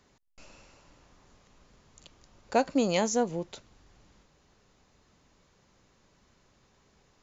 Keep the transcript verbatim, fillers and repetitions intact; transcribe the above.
как меня зовут